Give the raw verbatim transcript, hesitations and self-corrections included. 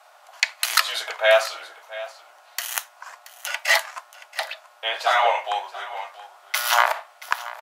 Let's use a capacitor. And I don't want to blow the big one.